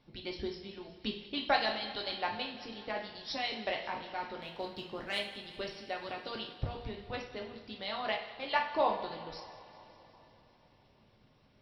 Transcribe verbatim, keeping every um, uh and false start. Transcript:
dei suoi sviluppi. Il pagamento della mensilità di dicembre, arrivato nei conti correnti di questi lavoratori proprio in queste ultime ore, e l'acconto dello Stato